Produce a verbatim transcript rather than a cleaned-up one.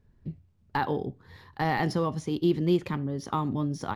at all. Uh, and so obviously even these cameras aren't ones that